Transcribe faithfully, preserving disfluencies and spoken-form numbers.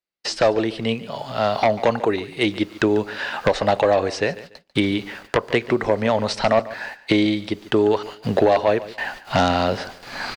ইচ্ছাৱলীখিনিক অংকন কৰি এই গীতটো ৰচনা কৰা হৈছে। ই প্ৰত্যেকটো ধৰ্মীয় অনুষ্ঠানত এই গীতটো গোৱা হয়।